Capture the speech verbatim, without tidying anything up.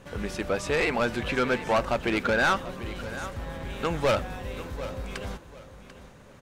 va me laisser passer, il me reste deux kilomètres pour attraper les connards. Donc voilà.